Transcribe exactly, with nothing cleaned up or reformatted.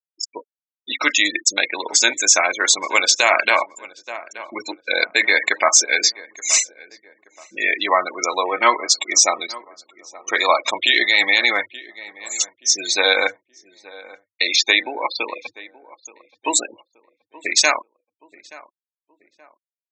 You could use it to make a little synthesizer or something when I started off. When I started off with uh, bigger capacitors, you, you wind up with a lower note. It's, it sounded pretty like computer gaming anyway. This is uh, a stable oscillator. Buzzing. Peace out. Peace out.